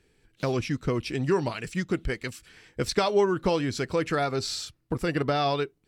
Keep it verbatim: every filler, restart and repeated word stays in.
L S U coach in your mind, if you could pick? If if Scott Woodward called you and said, Clay Travis, we're thinking about it,